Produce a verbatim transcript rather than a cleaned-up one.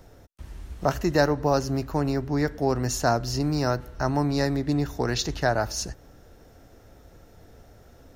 وقتی در رو باز میکنی و بوی قرمه سبزی میاد، اما میای میبینی خورشت کرفسه.